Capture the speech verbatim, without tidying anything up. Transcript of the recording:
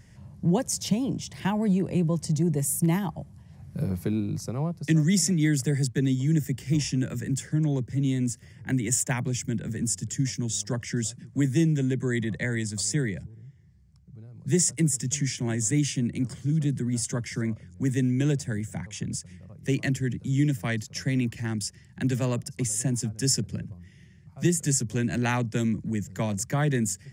What's changed? How are you able to do this now? In recent years, there has been a unification of internal opinions and the establishment of institutional structures within the liberated areas of Syria. This institutionalization included the restructuring within military factions. They entered unified training camps and developed a sense of discipline. This discipline allowed them, with God's guidance,